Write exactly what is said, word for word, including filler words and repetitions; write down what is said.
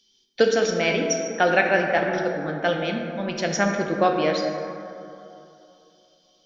Tots els mèrits caldrà acreditar-los documentalment o mitjançant fotocòpies.